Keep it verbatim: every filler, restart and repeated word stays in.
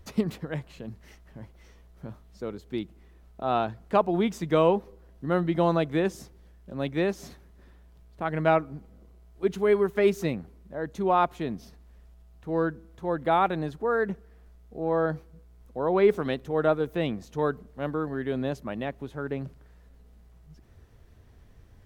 same direction, well, so to speak. Uh, a couple weeks ago, remember me going like this and like this? Talking about which way we're facing. There are two options, toward toward God and His Word, or or away from it, toward other things. Toward, remember, we were doing this, my neck was hurting.